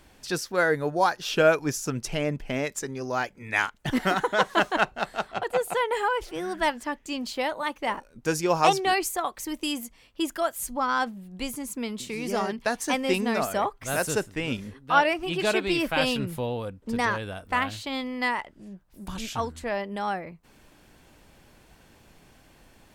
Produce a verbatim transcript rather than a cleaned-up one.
just wearing a white shirt with some tan pants and you're like, nah. I just don't know how I feel about a tucked in shirt like that. Does your husband... And no socks with his... He's got suave businessman shoes yeah, on that's a and thing, there's no though. socks. That's, that's a, a thing. That, I don't think it should be, be a thing. You got to be fashion forward to nah, do that, though. Fashion, uh, fashion, ultra, no.